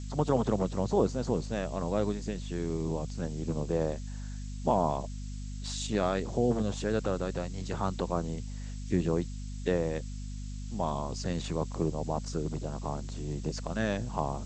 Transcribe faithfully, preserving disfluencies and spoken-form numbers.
もちろんもちろんもちろん、そうですね、そうですね。あの、外国人選手は常にいるので、まあ、試合、ホームの試合だったら大体にじはんとかに球場行って、まあ、選手が来るのを待つみたいな感じですかね。はい。